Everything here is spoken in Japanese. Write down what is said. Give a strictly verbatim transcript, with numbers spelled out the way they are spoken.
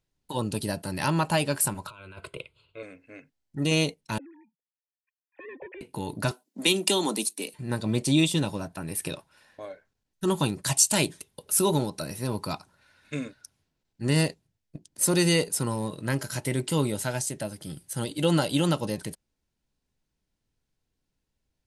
校の時だったんで、あんま体格差も変わらなくて。うんうん。で、あ結構が、勉強もできて、なんかめっちゃ優秀な子だったんですけど、はい。その子に勝ちたいって、すごく思ったんですね、僕は。うん。で、それで、その、なんか勝てる競技を探してた時に、その、いろんな、いろんなことやってた。